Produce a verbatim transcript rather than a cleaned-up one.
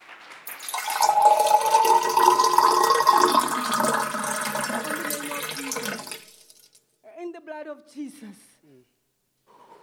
In the blood of Jesus. Mm.